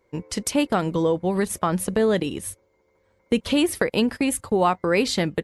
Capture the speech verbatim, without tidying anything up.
to take on global responsibilities. The case for increased cooperation between